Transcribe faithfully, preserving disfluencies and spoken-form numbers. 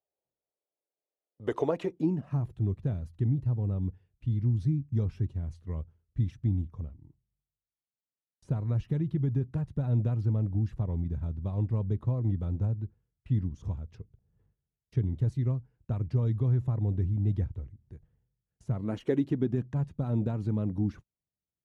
به کمک این هفت نکته است که می توانم پیروزی یا شکست را پیش بینی کنم. سرلشکری که به دقت به اندرز من گوش فرا می دهد و آن را به کار می بندد پیروز خواهد شد. چنین کسی را در جایگاه فرماندهی نگه دارید. سرلشکری که به دقت به اندرز من گوش